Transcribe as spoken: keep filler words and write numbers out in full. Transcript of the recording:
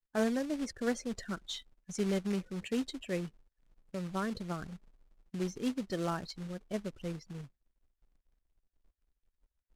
I remember his caressing touch as he led me from tree to tree, from vine to vine, and his eager delight in whatever pleased me.